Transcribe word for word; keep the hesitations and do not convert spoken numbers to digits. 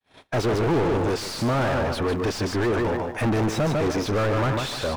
As a rule, the smiles were disagreeable, and in some cases very much so.